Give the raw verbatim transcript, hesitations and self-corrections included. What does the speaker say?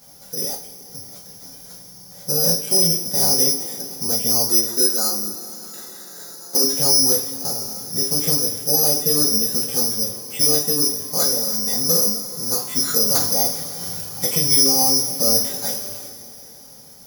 So yeah. So that's really about it for my channel boosters. Um, both come with, uh, this one comes with four lightsabers and this one comes with two lightsabers as far as I remember. I'm not too sure about that. I could be wrong, but I